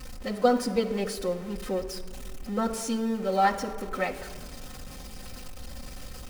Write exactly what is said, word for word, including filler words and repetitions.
They've gone to bed next door, he thought, not seeing the light at the crack.